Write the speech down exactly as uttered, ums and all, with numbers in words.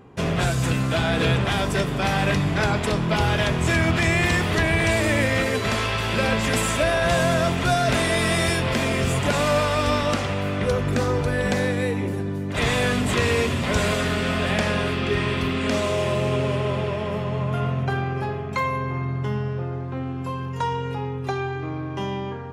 Have to fight it, have to fight it, have to fight it to be free. Let yourself believe, please don't look away and take her hand in